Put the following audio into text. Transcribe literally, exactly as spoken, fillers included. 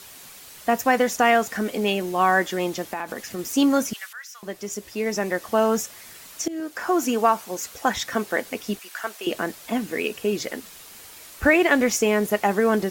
That's why their styles come in a large range of fabrics, from seamless universal that disappears under clothes to cozy waffles plush comfort that keep you comfy on every occasion. Parade understands that everyone